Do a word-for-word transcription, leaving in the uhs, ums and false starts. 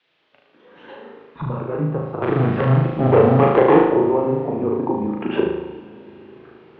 Margarita zaharren izanak, Danimarkako kolonoen oinordeko bihurtu zen.